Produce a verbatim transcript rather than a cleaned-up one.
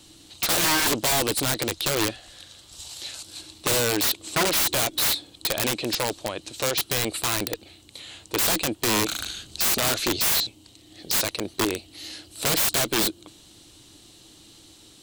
cutting out a bulb, it's not going to kill you. There's four steps to any control point. The first being find it. The second being snarfies. Second B. First step is